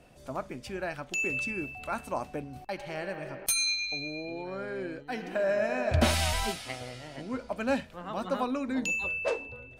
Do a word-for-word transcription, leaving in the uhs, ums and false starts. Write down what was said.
สามารถเปลี่ยนชื่อได้ครับผมเปลี่ยนชื่อฟาสลอดเป็นไอแท้ได้ไหมครับโอ้ยไอแท้ไอแท้โอ้ยเอาไปเลยมาสเตอร์บอลลูกนึง